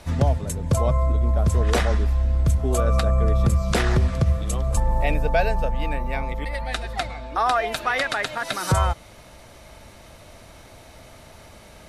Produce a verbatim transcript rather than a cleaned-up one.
more of like a goth-looking card. So we have all these cool-ass decorations too, you know. And it's a balance of yin and yang. If you oh, inspired by Taj Mahal.